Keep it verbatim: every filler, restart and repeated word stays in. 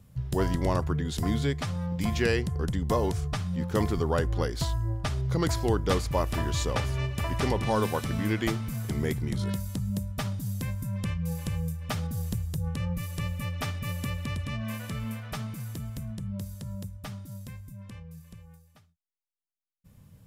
Whether you want to produce music, D J, or do both, you've come to the right place. Come explore Dubspot for yourself, become a part of our community, and make music.